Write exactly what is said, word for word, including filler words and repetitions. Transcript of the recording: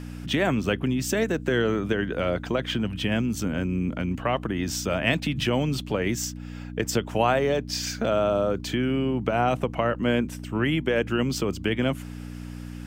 Gems, like when you say that they're they're a collection of gems and and properties. Uh, Auntie Joan's place. It's a quiet uh, two bath apartment, three bedrooms, so it's big enough